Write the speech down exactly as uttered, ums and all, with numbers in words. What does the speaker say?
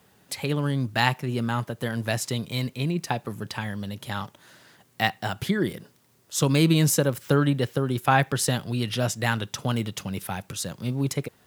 tailoring back the amount that they're investing in any type of retirement account, at, uh, period. So maybe instead of thirty to thirty-five percent, we adjust down to twenty to twenty-five percent. Maybe we take